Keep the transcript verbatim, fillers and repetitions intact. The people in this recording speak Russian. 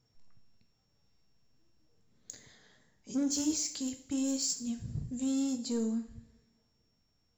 индийские песни видео